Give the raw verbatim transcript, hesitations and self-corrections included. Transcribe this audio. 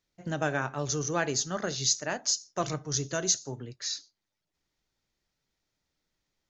navegar els usuaris no registrats pels repositoris públics.